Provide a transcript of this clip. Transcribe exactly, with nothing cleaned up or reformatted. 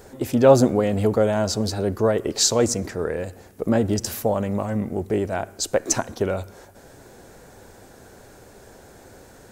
If he doesn't win, he'll go down as someone who's had a great, exciting career, but maybe his defining moment will be that spectacular